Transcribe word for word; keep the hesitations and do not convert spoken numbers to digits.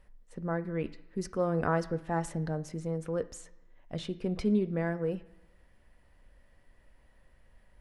said Marguerite, whose glowing eyes were fastened on Suzanne's lips, as she continued merrily,